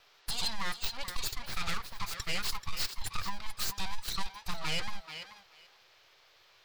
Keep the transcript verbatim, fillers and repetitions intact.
die im nachrichtlichen Verlauf des Drehs